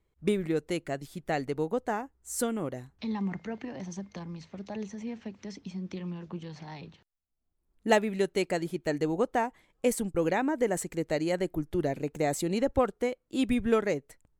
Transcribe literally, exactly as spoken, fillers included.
Biblioteca Digital de Bogotá, Sonora. El amor propio es aceptar mis fortalezas y defectos y sentirme orgullosa de ello. La Biblioteca Digital de Bogotá es un programa de la Secretaría de Cultura, Recreación y Deporte y Biblored.